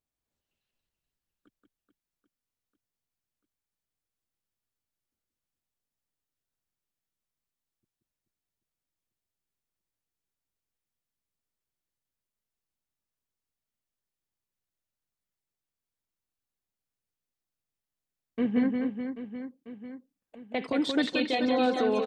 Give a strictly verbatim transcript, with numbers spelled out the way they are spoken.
Mhm, mhm, mhm, mhm. Der Grundschritt geht ja nur so